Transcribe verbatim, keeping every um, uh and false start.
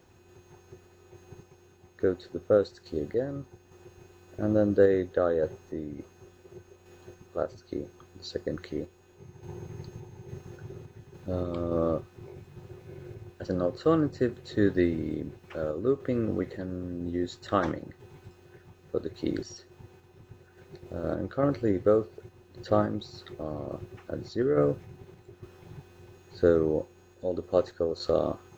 go to the first key again, and then they die at the last key, the second key. Uh, as an alternative to the uh, looping, we can use timing for the keys. Uh, and currently both times are at zero, so all the particles are